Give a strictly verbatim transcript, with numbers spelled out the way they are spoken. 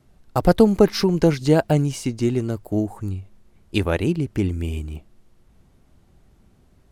А потом под шум дождя они сидели на кухне и варили пельмени.